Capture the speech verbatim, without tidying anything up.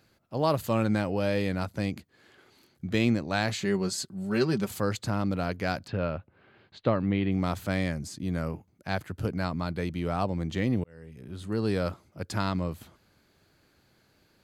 a lot of fun in that way. And I think being that last year was really the first time that I got to start meeting my fans, you know, after putting out my debut album in January, it was really a, a time of